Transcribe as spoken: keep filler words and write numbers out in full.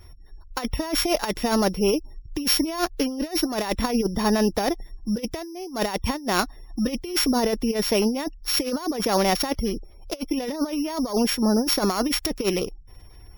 अठराशे अठरा मध्ये तिसऱ्या इंग्रज मराठा युद्धानंतर ब्रिटनने मराठ्यांना ब्रिटिश भारतीय सैन्यात सेवा बजावण्यासाठी एक लढवय्या वंश म्हणून समाविष्ट केले.